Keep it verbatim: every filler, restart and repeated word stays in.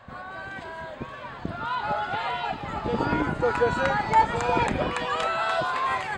Jesse, go Jesse.